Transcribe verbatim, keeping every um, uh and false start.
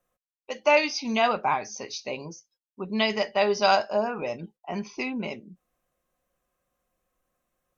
But those who know about such things would know that those are Urim and Thummim.